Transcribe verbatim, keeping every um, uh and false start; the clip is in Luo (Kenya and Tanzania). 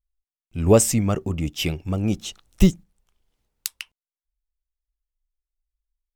Lwasi mar odiochieng' mang'ich thi.